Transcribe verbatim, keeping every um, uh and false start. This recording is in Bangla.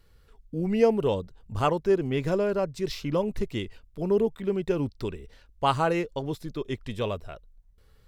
উমিয়াম হ্রদ ভারতের মেঘালয় রাজ্যের শিলং থেকে পনেরো কিলোমিটার উত্তরে, পাহাড়ে অবস্থিত একটি জলাধার।